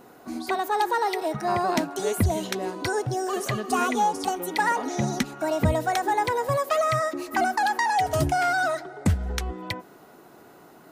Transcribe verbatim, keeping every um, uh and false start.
Follow, follow, follow you they go this way. Good news, giant plenty body. Go they follow, follow, follow, follow, follow, follow, follow, follow, follow you they go.